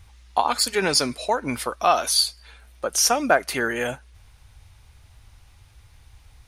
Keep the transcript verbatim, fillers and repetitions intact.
Oxygen is important for us, but some bacteria